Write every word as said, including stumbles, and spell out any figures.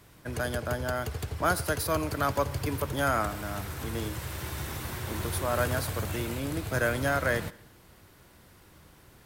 Tanya-tanya, Mas cek sound knalpot kimpernya. Nah ini untuk suaranya seperti ini. Ini barangnya red.